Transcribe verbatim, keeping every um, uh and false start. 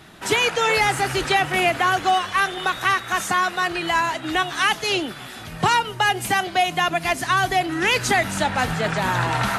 Jay Durias at si Jeffrey Hidalgo ang makakasama nila ng ating pambansang Bay Dabber Cats, Alden Richards sa pagdadya.